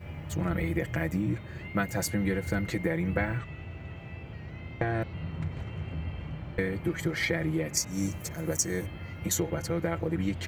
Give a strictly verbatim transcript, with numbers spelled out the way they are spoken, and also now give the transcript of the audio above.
تو اون عید قدیر من تصمیم گرفتم که در این بخش دکتر شریعتی، البته این صحبت ها در قالب یک